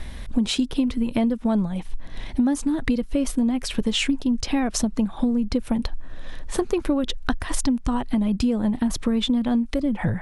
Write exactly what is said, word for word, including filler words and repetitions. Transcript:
When she came to the end of one life, it must not be to face the next with a shrinking terror of something wholly different, something for which accustomed thought and ideal and aspiration had unfitted her.